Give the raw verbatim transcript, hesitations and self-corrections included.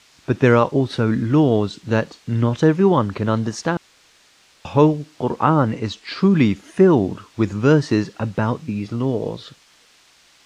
But there are also laws that not everyone can understand. The whole Quran is truly filled with verses about these laws.